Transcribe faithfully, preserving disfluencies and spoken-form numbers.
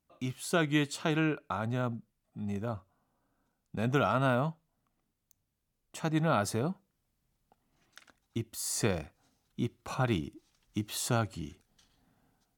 잎사귀의 차이를 아냐입니다. 낸들 아나요? 차디는 아세요? 잎새, 잎파리, 잎사귀.